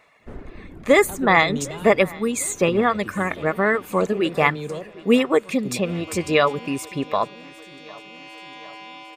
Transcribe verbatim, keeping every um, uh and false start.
This meant that if we stayed on the Current River for the weekend, we would continue to deal with these people.